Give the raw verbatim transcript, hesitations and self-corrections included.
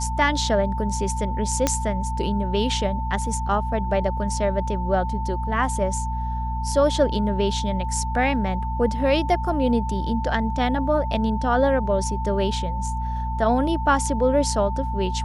substantial and consistent resistance to innovation as is offered by the conservative well-to-do classes, social innovation and experiment would hurry the community into untenable and intolerable situations, the only possible result of which